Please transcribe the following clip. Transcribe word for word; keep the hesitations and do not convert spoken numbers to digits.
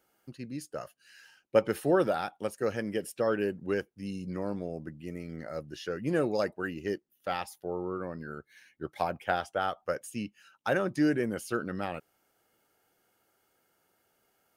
M T B stuff. But before that, let's go ahead and get started with the normal beginning of the show. You know, like where you hit fast forward on your, your podcast app. But see, I don't do it in a certain amount of